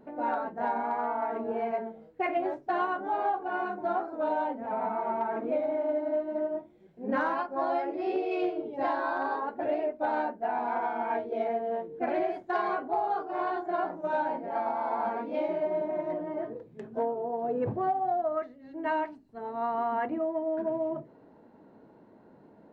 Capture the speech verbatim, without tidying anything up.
Падає, Христа мова дохваляє, на колінця припадає, Христа Бога захваляє. Ой, Боже наш царю,